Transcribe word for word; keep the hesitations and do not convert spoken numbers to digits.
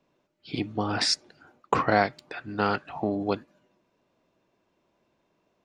He must crack the nut who would.